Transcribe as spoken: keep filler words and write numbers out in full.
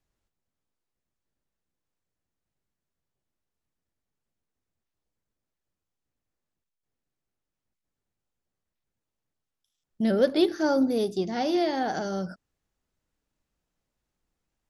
Nửa tiết hơn thì chị thấy ờ,